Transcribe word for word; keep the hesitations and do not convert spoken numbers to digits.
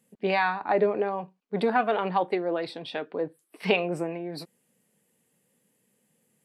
Yeah, I don't know. We do have an unhealthy relationship with things and use